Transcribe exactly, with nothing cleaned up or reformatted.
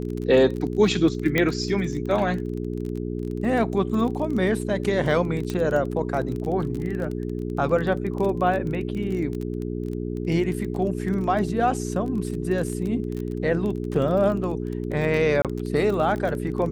É, tu curte dos primeiros filmes, então, é? É, eu curto no começo, né? Que realmente era focado em corrida. Agora já ficou meio que... Ele ficou um filme mais de ação, vamos dizer assim. É lutando, é... Sei lá, cara, ficou